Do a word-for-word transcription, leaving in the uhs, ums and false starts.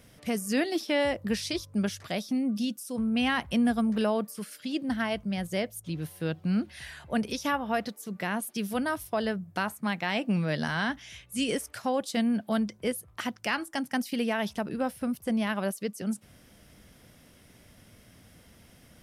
persönliche Geschichten besprechen, die zu mehr innerem Glow, Zufriedenheit, mehr Selbstliebe führten. Und ich habe heute zu Gast die wundervolle Basma Geigenmüller. Sie ist Coachin und ist, hat ganz, ganz, ganz viele Jahre, ich glaube über fünfzehn Jahre, aber das wird sie uns